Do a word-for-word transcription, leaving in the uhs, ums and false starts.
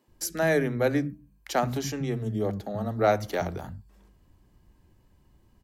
اسم نیاریم ولی چند تاشون یه میلیارد تومان هم رد کردن.